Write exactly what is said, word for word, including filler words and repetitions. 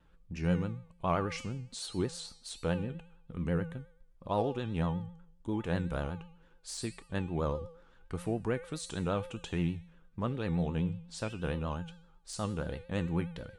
German, Irishman, Swiss, Spaniard, American, old and young, good and bad, sick and well, before breakfast and after tea, Monday morning, Saturday night, Sunday and weekday.